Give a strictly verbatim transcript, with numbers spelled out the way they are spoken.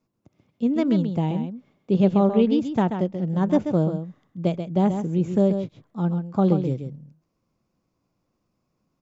In the meantime, they have already started another firm that does research on collagen.